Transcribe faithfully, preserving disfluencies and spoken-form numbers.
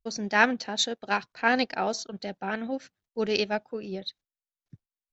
Russendamentasche brach Panik aus und der Bahnhof wurde evakuiert.